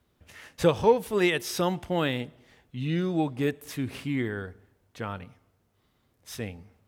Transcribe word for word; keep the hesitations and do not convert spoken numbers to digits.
So hopefully at some point you will get to hear Johnny sing.